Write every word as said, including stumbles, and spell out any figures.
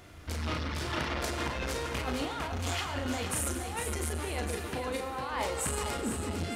Coming up, how to make snow disappear before your eyes.